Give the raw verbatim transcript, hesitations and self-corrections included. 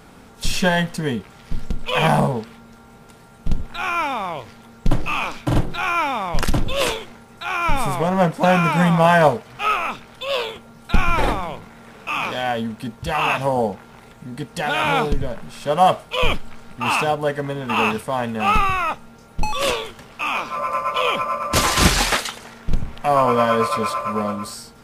Shanked me. Ow. Ow. Ow. Ow. This is when am I playing the Green Mile? Ow. Yeah, you get down that hole. You get down that hole. You got. Shut up. You were stabbed like a minute ago. You're fine now. Oh, that is just gross.